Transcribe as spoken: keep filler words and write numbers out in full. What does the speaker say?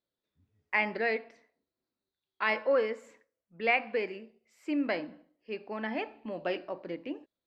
Android, आय O S, blackberry, सिम्बाइन हे कोण आहेत? Mobile operating